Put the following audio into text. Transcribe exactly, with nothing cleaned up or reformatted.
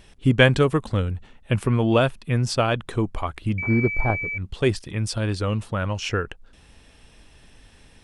He bent over Clune, and from the left inside coat pocket he drew the packet and placed it inside his own flannel shirt.